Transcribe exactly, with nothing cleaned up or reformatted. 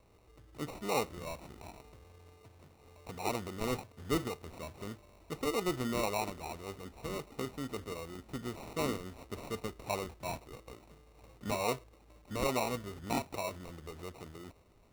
Explore your options. Command of the newest visual perception. The field of the neuron goggles ensure a person's ability to discern specific colored objects. No, marijuana does not cause an individual to lose